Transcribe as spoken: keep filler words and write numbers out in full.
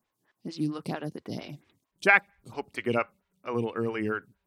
as you look out at the day. Jack hoped to get up a little earlier